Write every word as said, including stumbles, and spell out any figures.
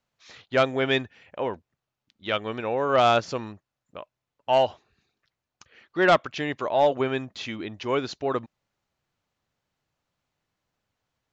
young women or young women or uh, some all great opportunity for all women to enjoy the sport of